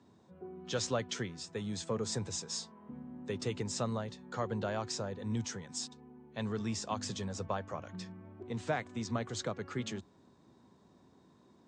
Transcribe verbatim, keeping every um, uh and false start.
Just like trees, they use photosynthesis. They take in sunlight, carbon dioxide, and nutrients, and release oxygen as a byproduct. In fact, these microscopic creatures